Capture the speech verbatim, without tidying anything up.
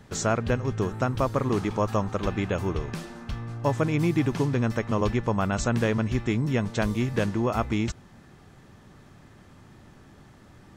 besar dan utuh tanpa perlu dipotong terlebih dahulu. Oven ini didukung dengan teknologi pemanasan diamond heating yang canggih dan dua api